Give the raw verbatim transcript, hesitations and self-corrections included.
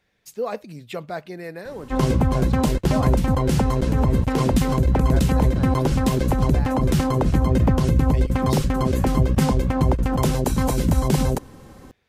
Still, I think he's jumped back in there now. And